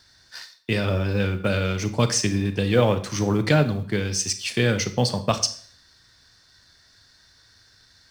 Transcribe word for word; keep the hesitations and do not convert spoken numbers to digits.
Et heu, bah, je crois que c'est d'ailleurs toujours le cas, donc heu, c'est ce qui fait, je pense en partie